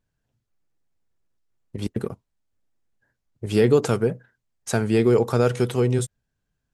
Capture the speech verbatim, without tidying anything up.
Viego. Viego tabii. Sen Viego'yu o kadar kötü oynuyorsun.